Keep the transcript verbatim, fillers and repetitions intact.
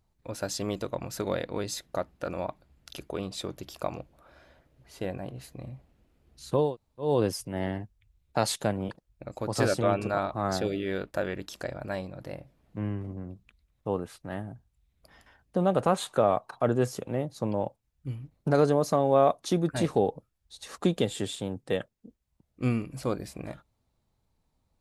お刺身とかもすごい美味しかったのは結構印象的かもしれないですね。そう、そうですね。確かに、おこっちだとあ刺身とか、んなはい。醤油食べる機会はないので、うん、そうですね。でもなんか確か、あれですよね。その、うん。中島さんは中部はい。地方、福井県出身って、うん、そうですね。